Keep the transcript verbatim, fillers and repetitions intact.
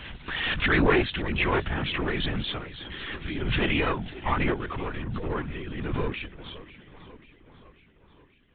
Three ways to enjoy Pastor Ray's insights: via video, audio recording, or daily devotions.